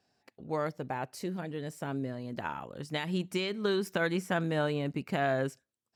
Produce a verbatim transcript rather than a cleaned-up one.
worth about two hundred and some million dollars. Now, he did lose thirty some million because